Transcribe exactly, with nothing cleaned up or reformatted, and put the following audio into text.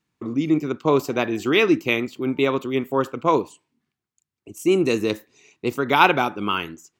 leading to the post so that Israeli tanks wouldn't be able to reinforce the post. It seemed as if they forgot about the mines.